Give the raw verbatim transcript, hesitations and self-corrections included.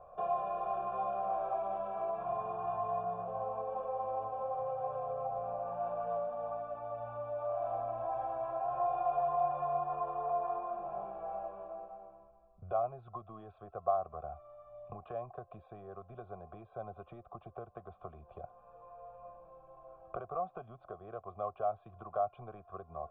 Danes zgoduje sveta Barbara, mučenka, ki se je rodila za nebesa na začetku četrtega stoletja. Preprosta ljudska vera pozna včasih drugačen red vrednot.